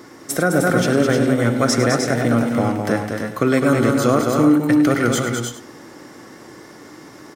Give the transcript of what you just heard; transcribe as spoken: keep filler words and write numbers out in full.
La strada procedeva in linea quasi retta fino al ponte, collegando Zorzun e Torre Oscura.